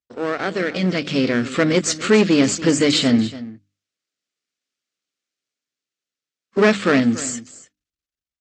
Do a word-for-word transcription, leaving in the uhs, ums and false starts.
or other indicator from its previous position. Reference